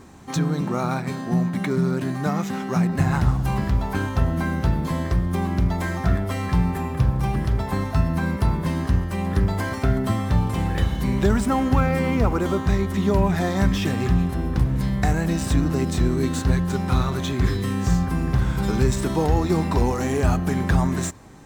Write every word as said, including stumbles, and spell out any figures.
Doing right won't be good enough right now. There is no way I would ever pay for your handshake, and it is too late to expect apologies. List of all your glory up in conversation.